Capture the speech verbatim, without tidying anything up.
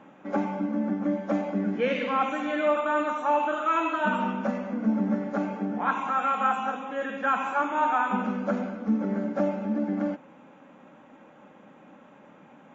Elbası Елорданы салдырғанда, басқаға дастырып беріп жасқамаған.